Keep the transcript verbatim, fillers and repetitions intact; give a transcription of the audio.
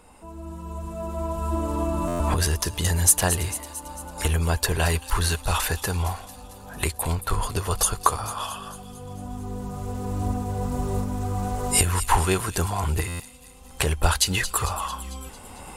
Vous êtes bien installé et le matelas épouse parfaitement les contours de votre corps. Et vous pouvez vous demander quelle partie du corps